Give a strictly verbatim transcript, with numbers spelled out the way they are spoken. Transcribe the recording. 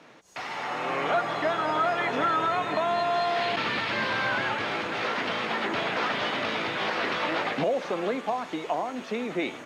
Let's get ready to rumble! Molson Leaf Hockey on T V.